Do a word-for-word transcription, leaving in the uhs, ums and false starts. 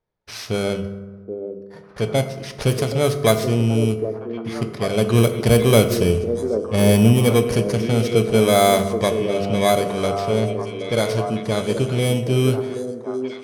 z předčasného splácení k regulaci. Nyní nebo předčasně nastoupila v platnost nová regulace, která se týká věku klientů.